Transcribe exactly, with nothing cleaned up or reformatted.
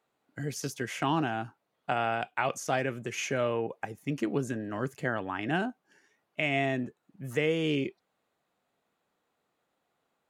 her sister Shauna uh, outside of the show. I think it was in North Carolina, and they